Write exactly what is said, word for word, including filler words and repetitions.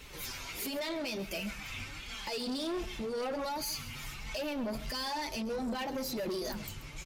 Finalmente, Aileen Wuornos es emboscada en un bar de Florida.